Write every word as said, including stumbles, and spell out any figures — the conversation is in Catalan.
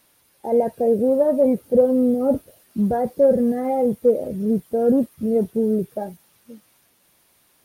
A la caiguda del Front Nord va tornar al territori republicà.